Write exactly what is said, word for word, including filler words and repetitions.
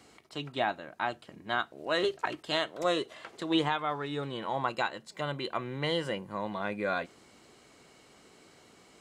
together. I cannot wait. I can't wait till we have our reunion. Oh my god, it's gonna be amazing. Oh my god.